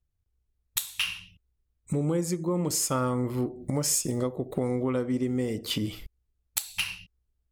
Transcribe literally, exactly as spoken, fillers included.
Mu mwezi gw'omusanvu musinga kukungula birime ki?